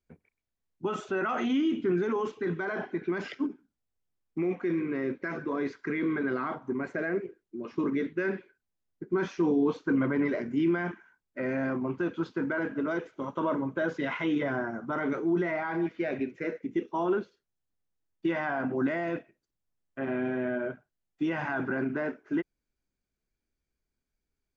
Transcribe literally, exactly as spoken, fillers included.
بص رأيي تنزلوا وسط البلد تتمشوا. ممكن تاخدوا ايس كريم من العبد مثلا، مشهور جدا. تتمشوا وسط المباني القديمة. آه، منطقة وسط البلد دلوقتي تعتبر منطقة سياحية درجة أولى، يعني فيها جنسيات كتير خالص، فيها مولات، آه، فيها براندات